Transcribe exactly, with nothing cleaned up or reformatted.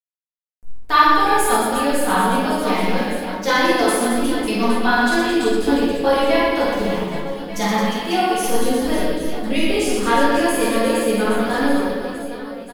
ତାଙ୍କର ସକ୍ରିୟ ସାମରିକ କ୍ୟାରିୟର ଚାରି ଦଶନ୍ଧି ଏବଂ ପାଞ୍ଚଟି ଯୁଦ୍ଧରେ ପରିବ୍ୟାପ୍ତ ଥିଲା, ଯାହା ଦ୍ୱିତୀୟ ବିଶ୍ୱଯୁଦ୍ଧରେ ବ୍ରିଟିଶ ଭାରତୀୟ ସେନାରେ ସେବା ପ୍ରଦାନ